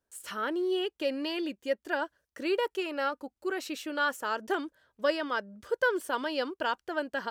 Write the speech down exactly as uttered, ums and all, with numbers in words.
स्थानीये kennel इत्यत्र क्रीडकेन कुक्कुरशिशुना सार्धं वयम् अद्भुतं समयं प्राप्तवन्तः।